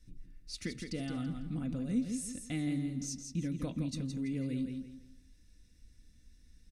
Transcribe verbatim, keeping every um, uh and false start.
stripped down my beliefs and, you know, got me to really